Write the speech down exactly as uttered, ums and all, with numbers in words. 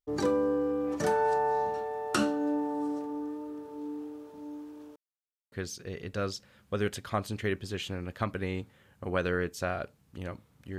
Because it, it does, whether it's a concentrated position in a company or whether it's at, you know,